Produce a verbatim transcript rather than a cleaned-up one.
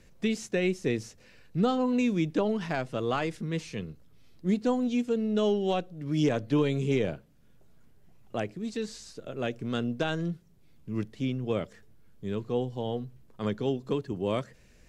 these days is not only we don't have a life mission, we don't even know what we are doing here. Like we just uh, like mundane routine work, you know, go home, I mean go go to work,